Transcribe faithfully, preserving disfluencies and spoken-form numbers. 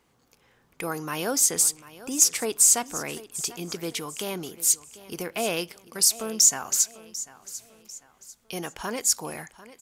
During meiosis, these traits separate into individual gametes, either egg or sperm cells. In a Punnett square,